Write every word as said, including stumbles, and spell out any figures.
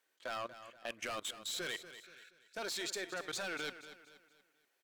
Town, and Johnson City. Tennessee State Representative